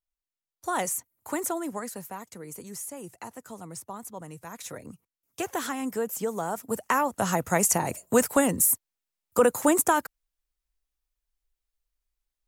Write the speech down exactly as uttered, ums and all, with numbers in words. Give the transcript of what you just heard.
Plus, Quince only works with factories that use safe, ethical, and responsible manufacturing. Get the high-end goods you'll love without the high price tag with Quince. Go to quince dot com.